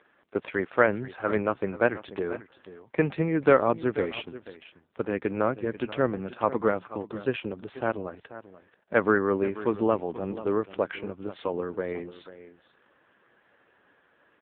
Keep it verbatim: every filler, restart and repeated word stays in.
The three friends, having nothing better to do, continued their observations, but they could not yet determine the topographical position of the satellite. Every relief was leveled under the reflection of the solar rays.